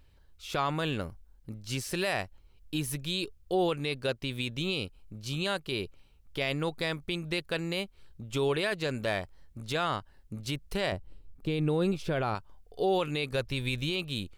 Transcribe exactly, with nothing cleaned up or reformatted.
शामल न जिसलै इसगी होरनें गतिविधियें जि'यां के कैनो कैंपिंग दे कन्नै जोड़ेआ जंदा ऐ जां जित्थै कैनोइंग छड़ा होरनें गतिविधियें गी